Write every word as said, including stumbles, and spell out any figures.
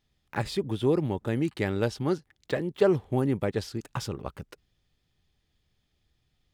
اسہ گُزور مقٲمی کینلس منٛز چنچل ہونہِ بچس سۭتۍ اصل وقت ۔